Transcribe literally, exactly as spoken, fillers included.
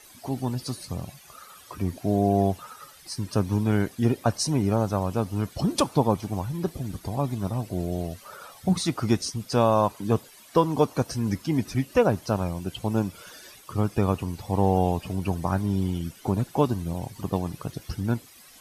끄곤 했었어요. 그리고 진짜 눈을 일, 아침에 일어나자마자 눈을 번쩍 떠가지고 막 핸드폰부터 확인을 하고, 혹시 그게 진짜였던 것 같은 느낌이 들 때가 있잖아요. 근데 저는 그럴 때가 좀 덜어 종종 많이 있곤 했거든요. 그러다 보니까 이제 불면